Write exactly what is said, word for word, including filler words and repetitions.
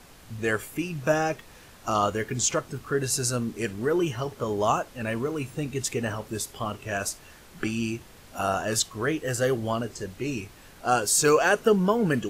their feedback, uh, their constructive criticism. It really helped a lot, and I really think it's going to help this podcast be uh, as great as I want it to be. Uh, so at the moment,